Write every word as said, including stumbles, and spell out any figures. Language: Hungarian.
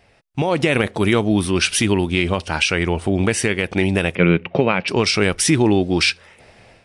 Ma a gyermekkori abúzus pszichológiai hatásairól fogunk beszélgetni, mindenek előtt Kovács Orsolya pszichológus,